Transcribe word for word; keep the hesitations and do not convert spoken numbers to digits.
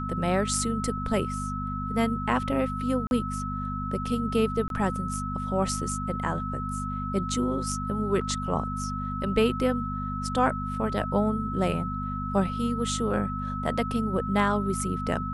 The marriage soon took place, and then after a few weeks, the king gave them presents of horses and elephants, and jewels and rich cloths, and bade them start for their own land, for he was sure that the king would now receive them.